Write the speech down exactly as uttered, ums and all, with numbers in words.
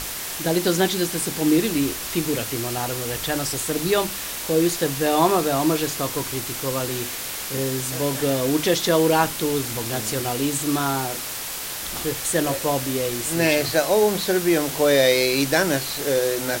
Da li to znači da ste se pomirili, figurativno naravno rečeno, sa Srbijom, koju ste veoma, veoma žestoko kritikovali zbog učešća u ratu, zbog nacionalizma, ksenofobije i slično? Ne, sa ovom Srbijom koja je i danas na